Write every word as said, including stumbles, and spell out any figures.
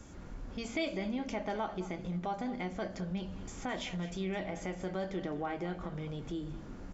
He said the new catalogue is an important effort to make such material accessible to the wider community.